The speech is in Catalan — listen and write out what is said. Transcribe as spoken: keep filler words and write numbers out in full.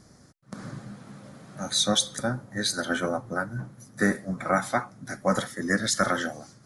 El sostre és de rajola plana i té un ràfec de quatre fileres de rajola.